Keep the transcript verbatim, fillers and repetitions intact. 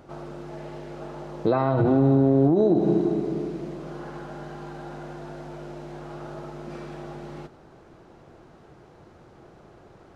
lahu